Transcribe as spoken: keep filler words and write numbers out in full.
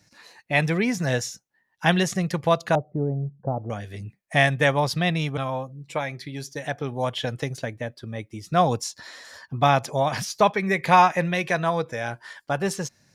And the reason is I'm listening to podcasts during car driving. And there was many, you know, trying to use the Apple Watch and things like that to make these notes, but or stopping the car and make a note there. But this is